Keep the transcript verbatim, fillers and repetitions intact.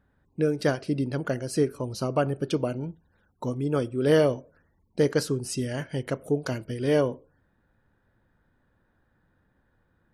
เนื่องจากที่ดินทำการเกษตรของชาวบ้านในปัจจุบันก็มีน้อยอยู่แล้วแต่ก็สูญเสียให้กับโครงการไปแล้ว